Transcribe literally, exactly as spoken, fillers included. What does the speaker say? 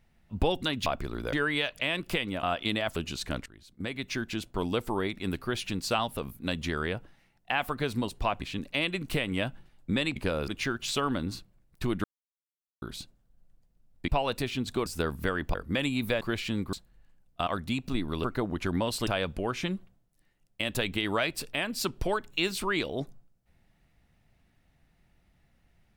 Both nights popular there. Nigeria and Kenya uh, in Africa's countries. Mega churches proliferate in the Christian south of Nigeria, Africa's most population, and in Kenya, many because the church sermons to address politicians go to they're very popular. Many event Christian groups uh, are deeply religious, which are mostly anti-abortion, anti-gay rights, and support Israel.